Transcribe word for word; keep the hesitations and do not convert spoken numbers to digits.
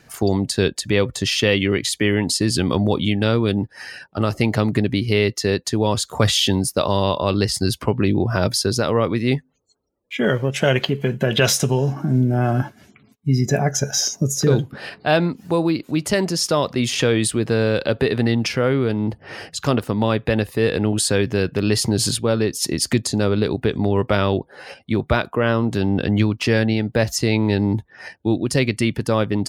platform to to be able to share your experiences and, and what you know. And and I think I'm going to be here to to ask questions that our, our listeners probably will have. So is that all right with you? Sure. We'll try to keep it digestible and uh, easy to access. Let's do cool. it. Um, well, we, we tend to start these shows with a, a bit of an intro, and it's kind of for my benefit and also the the listeners as well. It's it's good to know a little bit more about your background and, and your journey in betting, and we'll, we'll take a deeper dive into